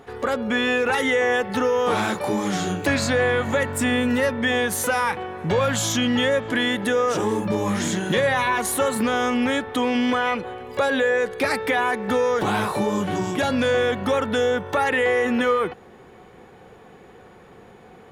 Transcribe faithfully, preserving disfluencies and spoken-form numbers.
пробирает дрожь по коже. Ты же в эти небеса больше не придешь. О, Боже. Неосознанный туман палит как огонь. Походу пьяный гордый паренек